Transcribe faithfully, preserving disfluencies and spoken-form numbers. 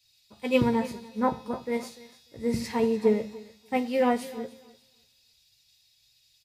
anyone else has not got this, but this is how you do it. Thank you guys for